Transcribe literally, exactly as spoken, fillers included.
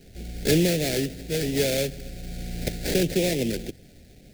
In my life, the uh, Central Element.